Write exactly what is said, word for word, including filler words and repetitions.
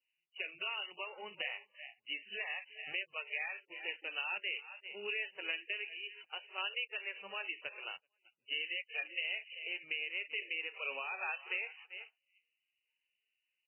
चंगा अनुभव होंदा है जिसले मैं बगैर कुछ तनाव दे पूरे सिलेंडर की आसानी कन्नै संभाली सकना, जेदे कन्नै मेरे ते मेरे परिवार आस्ते